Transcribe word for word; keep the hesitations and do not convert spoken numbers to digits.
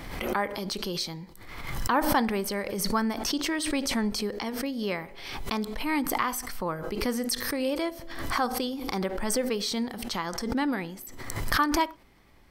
Art Education. Our fundraiser is one that teachers return to every year and parents ask for because it's creative, healthy, and a preservation of childhood memories. Contact